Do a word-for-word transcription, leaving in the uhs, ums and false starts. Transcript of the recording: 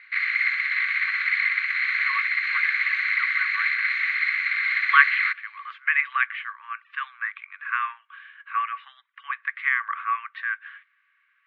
John Ford is delivering this, this lecture, if you will, this mini lecture on filmmaking and how how to hold point the camera, how to